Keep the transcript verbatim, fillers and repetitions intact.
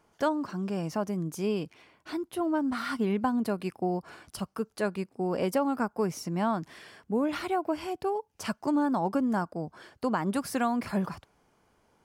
어떤 관계에서든지 한쪽만 막 일방적이고 적극적이고 애정을 갖고 있으면 뭘 하려고 해도 자꾸만 어긋나고 또 만족스러운 결과도